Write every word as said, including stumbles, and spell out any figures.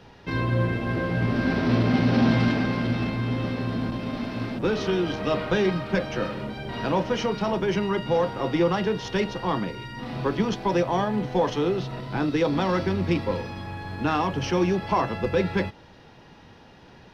This is The Big Picture, an official television report of the United States Army, produced for the armed forces and the American people. Now to show you part of the big picture.